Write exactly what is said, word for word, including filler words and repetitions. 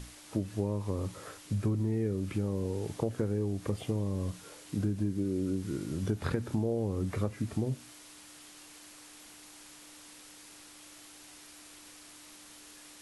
pouvoir euh, donner ou bien euh, conférer aux patients euh, des, des, des, des traitements euh, gratuitement.